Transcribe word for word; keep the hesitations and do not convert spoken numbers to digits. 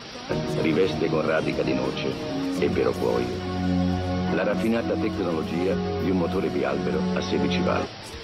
Riveste con radica di noce e vero cuoio la raffinata tecnologia di un motore bialbero a sedici valve.